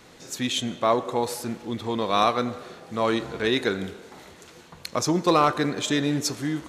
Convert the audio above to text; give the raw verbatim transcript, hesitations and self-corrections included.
zwischen Baukosten und Honoraren neu regeln. Als Unterlagen stehen Ihnen zur